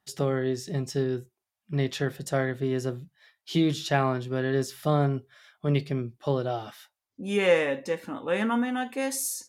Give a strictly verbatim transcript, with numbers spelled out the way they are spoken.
stories into nature photography is a huge challenge, but it is fun when you can pull it off. Yeah, definitely. And I mean, I guess